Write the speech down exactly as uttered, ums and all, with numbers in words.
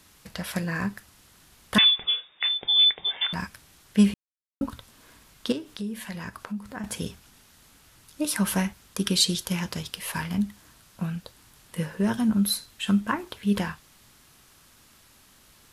Der Verlag, Verlag w w w punkt g g verlag punkt a t. Ich hoffe, die Geschichte hat euch gefallen und wir hören uns schon bald wieder.